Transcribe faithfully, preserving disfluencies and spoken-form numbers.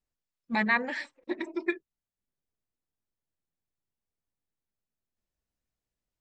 Bàn ăn á.